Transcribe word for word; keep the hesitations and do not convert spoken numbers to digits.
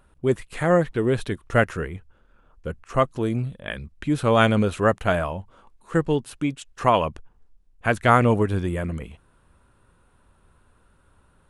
With characteristic treachery, the truckling and pusillanimous reptile, crippled speech Trollope, has gone over to the enemy.